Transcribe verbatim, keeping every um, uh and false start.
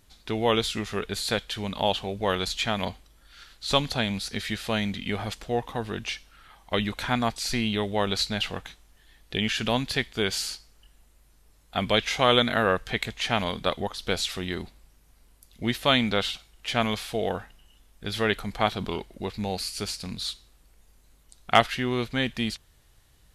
the wireless router is set to an auto wireless channel. Sometimes if you find you have poor coverage or you cannot see your wireless network, then you should untick this and by trial and error pick a channel that works best for you. We find that channel four is very compatible with most systems. After you have made these